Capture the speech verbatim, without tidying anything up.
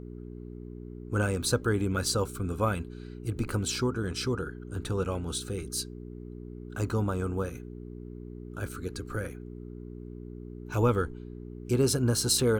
When I am separating myself from the vine, it becomes shorter and shorter until it almost fades. I go my own way. I forget to pray. However, it isn't necessarily